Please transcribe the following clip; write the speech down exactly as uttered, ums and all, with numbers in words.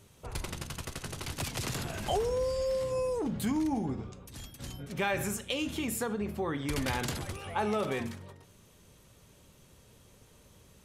Oh, dude. Guys, this A K seventy-four U, man. I love it.